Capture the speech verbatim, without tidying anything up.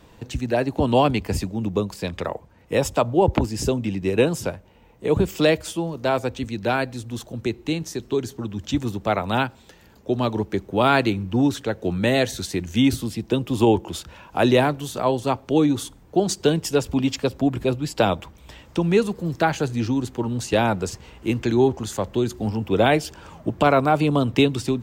atividade econômica, segundo o Banco Central. Esta boa posição de liderança é o reflexo das atividades dos competentes setores produtivos do Paraná, como agropecuária, indústria, comércio, serviços e tantos outros, aliados aos apoios constantes das políticas públicas do Estado. Então, mesmo com taxas de juros pronunciadas, entre outros fatores conjunturais, o Paraná vem mantendo seu